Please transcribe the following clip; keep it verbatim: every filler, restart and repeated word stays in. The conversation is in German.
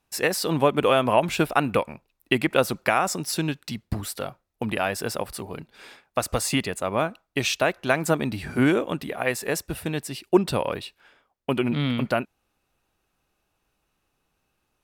I S S und wollt mit eurem Raumschiff andocken. Ihr gebt also Gas und zündet die Booster, um die I S S aufzuholen. Was passiert jetzt aber? Ihr steigt langsam in die Höhe und die I S S befindet sich unter euch. Und, und, mm. und dann